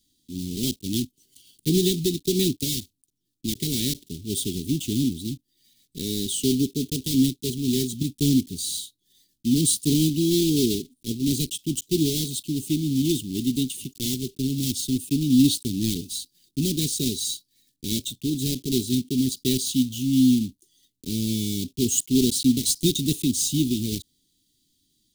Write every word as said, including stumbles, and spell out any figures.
na Europa, né? Eu me lembro dele comentar, naquela época, ou seja, vinte anos, né? É, sobre o comportamento das mulheres britânicas, mostrando algumas atitudes curiosas que o feminismo ele identificava como uma ação feminista nelas. Uma dessas uh, atitudes era, por exemplo, uma espécie de uh, postura assim, bastante defensiva em relação